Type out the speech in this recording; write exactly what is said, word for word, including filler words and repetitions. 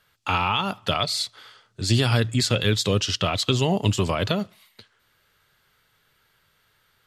A, das, Sicherheit Israels deutsche Staatsräson und so weiter.